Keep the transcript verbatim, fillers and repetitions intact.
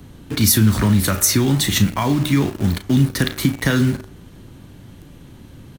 Die Synchronisation zwischen Audio und Untertiteln